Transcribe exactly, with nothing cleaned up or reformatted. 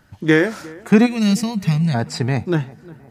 네. 그리고 나서 다음날 아침에 네.